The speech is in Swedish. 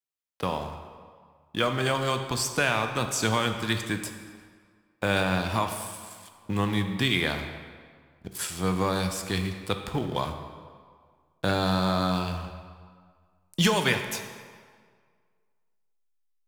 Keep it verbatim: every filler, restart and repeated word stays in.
dag. Ja, men jag har hållit på städat så jag har inte riktigt eh, haft någon idé för vad jag ska hitta på. Eh, jag vet!